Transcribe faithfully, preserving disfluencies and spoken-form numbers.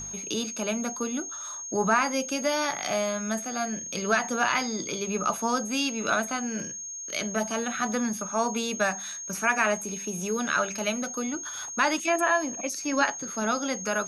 في ايه الكلام ده كله. وبعد كده آه، مثلا الوقت بقى اللي بيبقى فاضي بيبقى مثلا بكلم حد من صحابي، ب- بتفرج على تلفزيون او الكلام ده كله. بعد كده بقى مبيبقاش في وقت فراغ للدرجة